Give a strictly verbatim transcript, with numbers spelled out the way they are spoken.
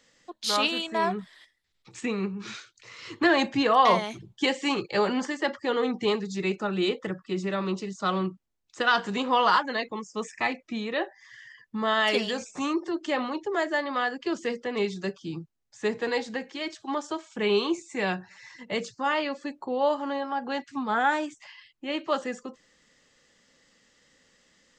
rotina. Nossa, sim. Sim. Não, é pior É. que, assim, eu não sei se é porque eu não entendo direito a letra, porque geralmente eles falam, sei lá, tudo enrolado, né? Como se fosse caipira. Mas eu Sim. sinto que é muito mais animado que o sertanejo daqui. O sertanejo daqui é tipo uma sofrência. É tipo, ai, eu fui corno, eu não aguento mais. E aí, pô, você escuta